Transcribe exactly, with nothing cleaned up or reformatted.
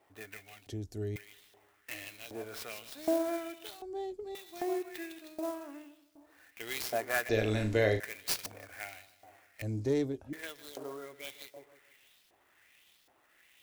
Did the one, two, three. And I did a song. Don't make me wait too long. The reason I got that, Lynn Barry couldn't sing that high. And David, you have a real back.